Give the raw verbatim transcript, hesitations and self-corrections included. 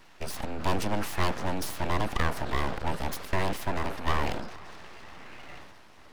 is in Benjamin Franklin's phonetic alphabet with its third phonetic vowel.